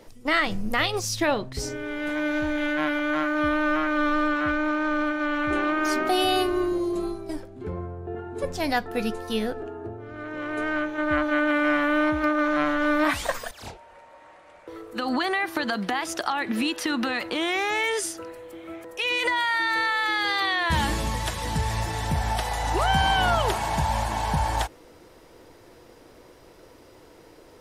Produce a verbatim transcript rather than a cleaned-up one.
Nine. Nine strokes. Spin. That turned out pretty cute. The winner for the best art VTuber is... Ina! Woo!